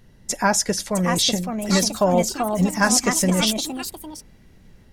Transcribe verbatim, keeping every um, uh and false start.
Ascus formation is called an ascus initial.